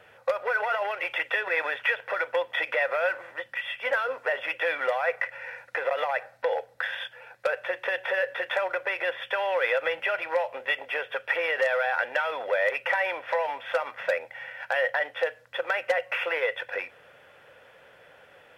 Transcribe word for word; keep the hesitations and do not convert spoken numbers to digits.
Well, what I wanted to do here was just put a book together, you know, as you do like, because I like books, but to, to, to, to tell the bigger story. I mean, Johnny Rotten didn't just appear there out of nowhere. He came from something, and, and to, to make that clear to people.